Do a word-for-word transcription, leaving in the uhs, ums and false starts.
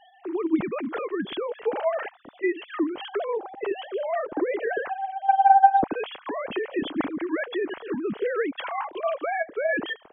What we have uncovered so far is true scope is far greater. This project is being directed from the very top of Advent.